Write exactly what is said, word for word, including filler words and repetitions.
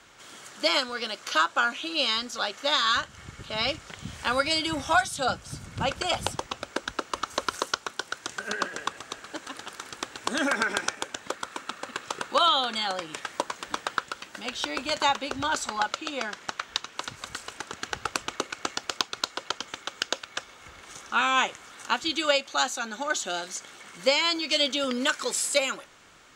Then we're going to cup our hands like that, okay? And we're going to do horse hooves, like this. Whoa, Nellie. Make sure you get that big muscle up here. Alright, after you do A plus on the horse hooves, then you're going to do knuckle sandwich.